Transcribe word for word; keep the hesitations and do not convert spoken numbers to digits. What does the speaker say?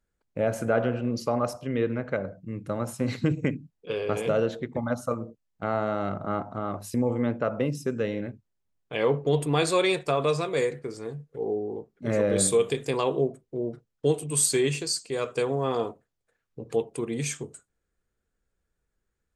É a cidade onde o sol nasce primeiro, né, cara? Então, assim, a cidade É, acho que começa a, a, a se movimentar bem cedo aí, né? é o ponto mais oriental das Américas, né? O, o João É, Pessoa tem, tem lá o, o Ponto dos Seixas, que é até uma, um ponto turístico.